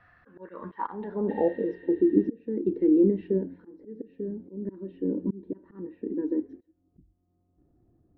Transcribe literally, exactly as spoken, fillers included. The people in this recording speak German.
wurde unter anderem auch ins Portugiesische, Italienische, Französische, Ungarische und Japanische übersetzt.